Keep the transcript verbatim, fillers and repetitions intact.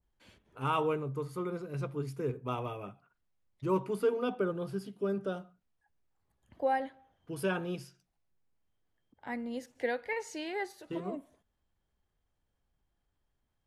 Ah, bueno, entonces solo en esa, esa pusiste. Va, va, va. Yo puse una, pero no sé si cuenta. ¿Cuál? Puse anís. Anís, creo que sí, es Sí, como... ¿no?